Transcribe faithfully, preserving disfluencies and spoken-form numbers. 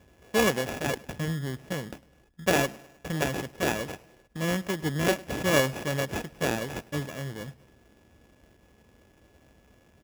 Florida felt ten percent, but, to my surprise, Nancy did not show so much surprise as anger.